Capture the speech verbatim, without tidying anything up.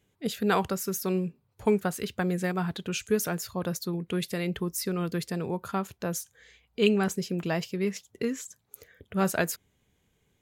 Ich finde auch, das ist so ein Punkt, was ich bei mir selber hatte. Du spürst als Frau, dass du durch deine Intuition oder durch deine Urkraft, dass irgendwas nicht im Gleichgewicht ist. Du hast als